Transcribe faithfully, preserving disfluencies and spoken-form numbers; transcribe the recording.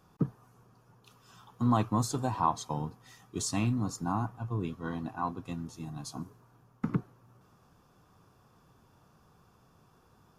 Unlike most of the household, Usain was not a believer in Albigensianism.